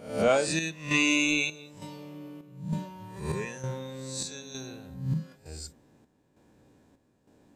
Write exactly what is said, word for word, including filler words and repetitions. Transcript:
as it means